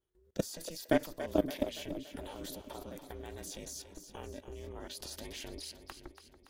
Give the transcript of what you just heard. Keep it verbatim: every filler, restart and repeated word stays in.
The city's favorable location and host of public amenities earned it numerous distinctions.